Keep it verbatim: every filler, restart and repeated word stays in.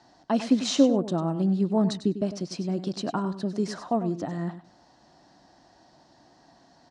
I feel sure, darling, you won't be better till I get you out of this horrid air.